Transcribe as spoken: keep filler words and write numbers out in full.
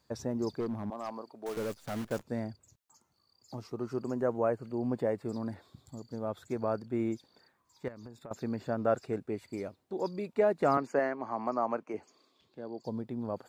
ऐसे हैं जो कि मोहम्मद आमिर को बहुत ज़्यादा पसंद करते हैं। और शुरू शुरू में जब वो आए तो धूम मचाई थी उन्होंने, और अपनी वापसी के बाद भी चैम्पियंस ट्रॉफी में शानदार खेल पेश किया। तो अभी क्या चांस है मोहम्मद आमिर के, क्या वो कमेटी में वापस